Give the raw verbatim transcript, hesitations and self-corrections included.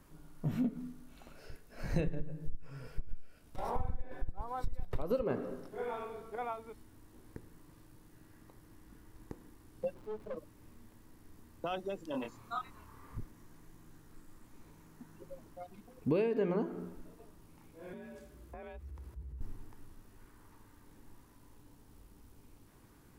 Hazır mı? Gel hazır. Gel gel. Bu evde mi lan? Evet. Evet.